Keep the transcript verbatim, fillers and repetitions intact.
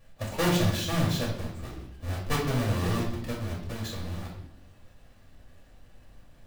Of course, I saw separate fruit, and I put them in a loop, took them and placed them on.